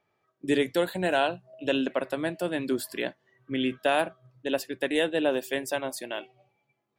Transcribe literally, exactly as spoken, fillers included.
Director General del Departamento de Industria Militar de la Secretaría de la Defensa Nacional.